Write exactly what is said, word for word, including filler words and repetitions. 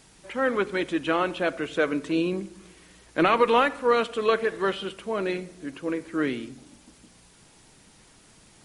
Turn with me to John chapter seventeen, and I would like for us to look at verses twenty through twenty-three.